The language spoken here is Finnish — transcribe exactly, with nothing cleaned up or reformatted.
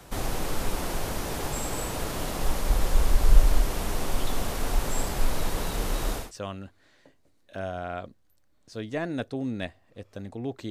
Se on, ää, se on jännä tunne, että niin kuin lukija